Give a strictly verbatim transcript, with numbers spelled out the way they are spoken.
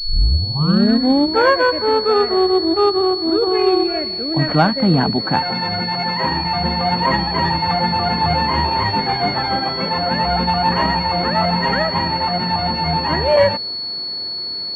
Zlata jabuka.